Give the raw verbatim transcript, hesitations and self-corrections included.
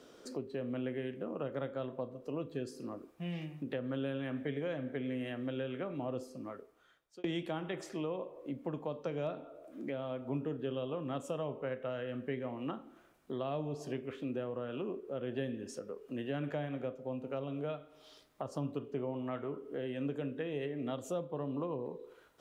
తీసుకొచ్చి ఎమ్మెల్యేగా వేయడం రకరకాల పద్ధతుల్లో చేస్తున్నాడు. అంటే ఎమ్మెల్యేని ఎంపీలుగా ఎంపీలని ఎమ్మెల్యేలుగా మారుస్తున్నాడు. సో ఈ కాంటెక్స్లో ఇప్పుడు కొత్తగా గుంటూరు జిల్లాలో నరసరావుపేట ఎంపీగా ఉన్న లావు శ్రీకృష్ణదేవరాయలు రిజైన్ చేశాడు. నిజానికి ఆయన గత కొంతకాలంగా అసంతృప్తిగా ఉన్నాడు. ఎందుకంటే నరసాపురంలో